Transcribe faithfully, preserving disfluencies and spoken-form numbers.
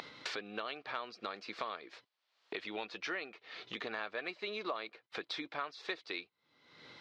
for nine pounds ninety-five. If you want a drink, you can have anything you like for two pounds fifty.